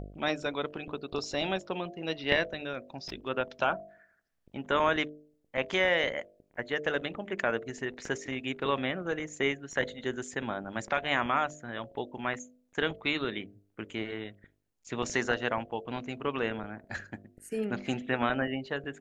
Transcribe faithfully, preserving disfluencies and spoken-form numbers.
mas agora por enquanto eu tô sem, mas tô mantendo a dieta, ainda consigo adaptar. Então ali, é que é, a dieta ela é bem complicada, porque você precisa seguir pelo menos ali seis dos sete dias da semana. Mas para ganhar massa é um pouco mais tranquilo ali, porque se você exagerar um pouco não tem problema, né? No Sim. fim de semana a gente às vezes